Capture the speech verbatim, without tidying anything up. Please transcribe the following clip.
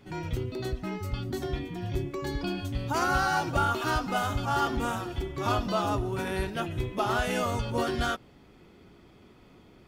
Hamba hamba hamba hamba wena bayobona